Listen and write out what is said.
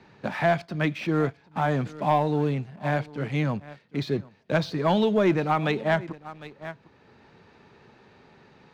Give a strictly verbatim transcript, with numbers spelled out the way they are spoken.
to have to make sure I am following after him. He said, that's the only way that I may apprehend